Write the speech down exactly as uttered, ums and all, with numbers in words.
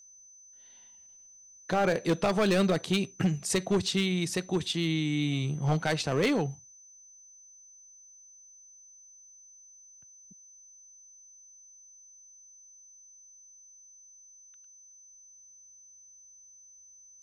Cara, eu tava olhando aqui. Você curte. Você curte Honkai Star Rail?